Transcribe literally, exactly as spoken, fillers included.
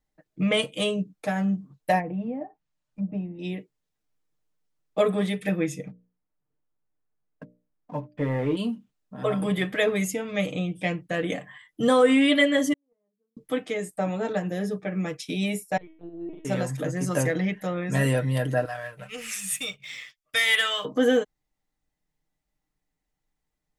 Me encantaría vivir Orgullo y Prejuicio. Ok. Ah, Orgullo y Prejuicio me encantaría. No vivir en ese porque estamos hablando de súper machista y sí, son las un clases poquito sociales y todo eso. medio mierda, la verdad. Sí, pero pues